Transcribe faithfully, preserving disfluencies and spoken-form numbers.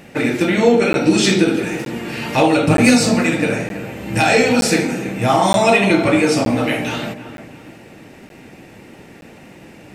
எத்தனையோ பேரை தூஷித்திருக்கிறேன், அவங்களை பரியாசம் பண்ணியிருக்கிறேன். தயவு செய்து யாரை நீங்கள் பரியாசம் பண்ண வேண்டாம்.